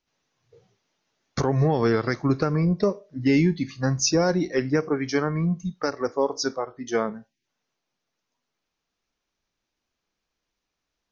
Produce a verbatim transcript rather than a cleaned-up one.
Promuove il reclutamento, gli aiuti finanziari e gli approvvigionamenti per le forze partigiane.